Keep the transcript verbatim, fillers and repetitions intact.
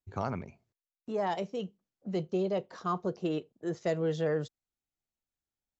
economy. Yeah, I think the data complicate the Federal Reserve's